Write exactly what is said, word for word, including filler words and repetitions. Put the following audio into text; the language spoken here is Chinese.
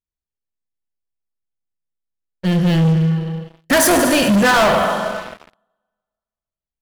嗯哼，他说不定你知道，